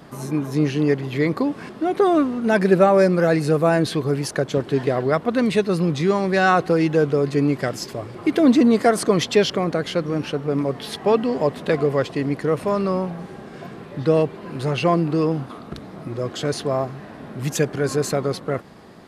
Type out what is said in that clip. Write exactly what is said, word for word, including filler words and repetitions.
z, z inżynierii dźwięku, no to nagrywałem, realizowałem słuchowiska Czorty Diabły, a potem mi się to znudziło, mówię, a to idę do dziennikarstwa. I tą dziennikarską ścieżką tak szedłem, szedłem od spodu, od tego właśnie mikrofonu do zarządu, do krzesła wiceprezesa do spraw